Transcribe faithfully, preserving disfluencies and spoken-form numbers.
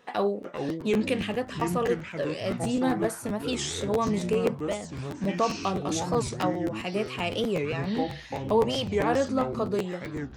او او يمكن حاجات حصلت يمكن حاجات قديمة بس حصلت مفيش، هو مش قديمة جايب بس مفيش، مطابقة هو مش لأشخاص جايب او حاجات حقيقية يعني. مطابقة هو بي بيعرض لك لأشخاص أو قضية حاجات